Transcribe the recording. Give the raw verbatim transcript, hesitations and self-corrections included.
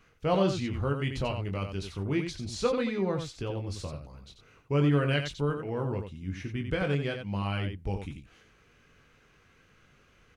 Fellas, you've heard me talking about this for weeks, and some of you are still on the sidelines. Whether you're an expert or a rookie, you should be betting at MyBookie.